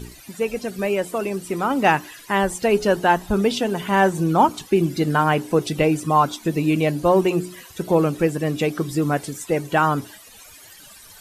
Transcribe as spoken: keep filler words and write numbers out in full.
Executive Mayor Solly Msimanga has stated that permission has not been denied for today's march to the Union buildings to call on President Jacob Zuma to step down.